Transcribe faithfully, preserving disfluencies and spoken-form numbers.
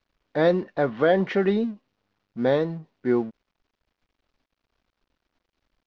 and eventually man will